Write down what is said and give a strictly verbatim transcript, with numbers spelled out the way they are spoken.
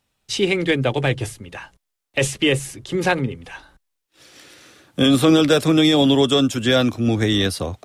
시행된다고 밝혔습니다. 에스비에스 김상민입니다. 윤석열 대통령이 오늘 오전 주재한 국무회의에서